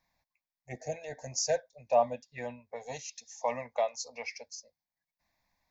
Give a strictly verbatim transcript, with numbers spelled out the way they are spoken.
Wir können Ihr Konzept und damit Ihren Bericht voll und ganz unterstützen.